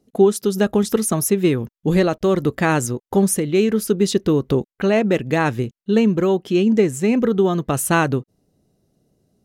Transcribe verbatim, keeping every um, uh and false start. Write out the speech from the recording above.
Custos da construção civil. O relator do caso, conselheiro substituto Kleber Gave, lembrou que em dezembro do ano passado,